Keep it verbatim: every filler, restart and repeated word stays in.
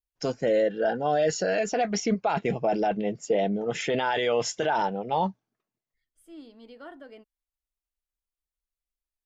Terra, no? E sa- sarebbe simpatico parlarne insieme, uno scenario strano, no? Sì, mi ricordo che